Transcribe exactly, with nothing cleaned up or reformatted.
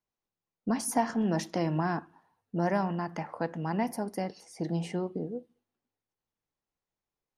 Маш сайхан морьтой юм аа. Морио унаад авхихад манай цог зайл сэргэн шүү гэв.